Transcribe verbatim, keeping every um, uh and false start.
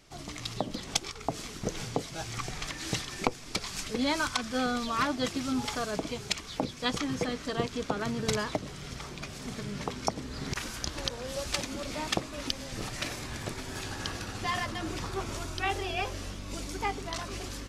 ಏನೋ ಅದು ಮಾಳು ಗಟ್ಟಿ ಬಂದ್ಬಿಟ್ಟು ಸರ್, ಅದಕ್ಕೆ ಜಾಸ್ತಿ ದಿವಸ ಆಯ್ತು ಸರ್ ಹಾಕಿ ಫಲನಿಲ್ಲ. ಸರ್ ಅದನ್ನ ಬಿಟ್ಬಿಡ್ಬೇಡ್ರಿ, ಬಿಟ್ಬಿಟ್ಟು